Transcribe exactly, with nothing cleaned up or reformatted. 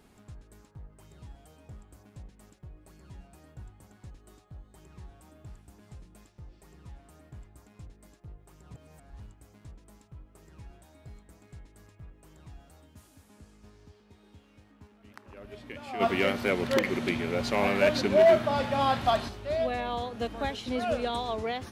Y'all just can't show up, but y'all have to have a tool to be here. That's all I'm asking them to do. Well, the question is, will y'all arrest